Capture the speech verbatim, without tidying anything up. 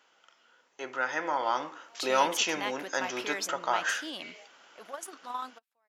Ibrahim Awang, Leong Chi Moon, and Judith Prakash. It wasn't long